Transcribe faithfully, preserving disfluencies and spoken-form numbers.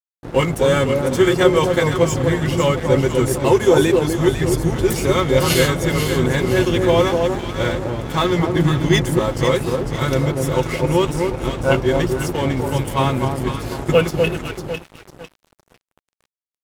Und ähm, natürlich haben wir auch keine Kosten hingeschaut, damit das Audioerlebnis möglichst gut ist. Ja? Wir haben ja jetzt hier noch so einen Handheld-Rekorder, äh, fahren wir mit einem Hybridfahrzeug, ja, damit es auch schnurrt und ihr nichts von, von Fahren macht.